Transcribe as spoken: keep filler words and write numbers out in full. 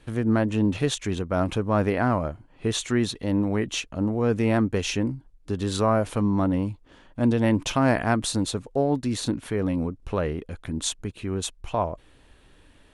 have imagined histories about her by the hour, histories in which unworthy ambition, the desire for money, and an entire absence of all decent feeling would play a conspicuous part.